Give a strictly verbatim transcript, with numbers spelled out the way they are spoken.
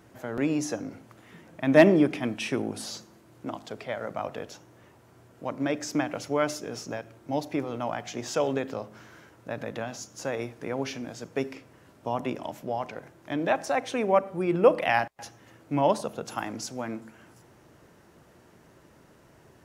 a reason. And then you can choose not to care about it. What makes matters worse is that most people know actually so little that they just say the ocean is a big body of water. And that's actually what we look at most of the times when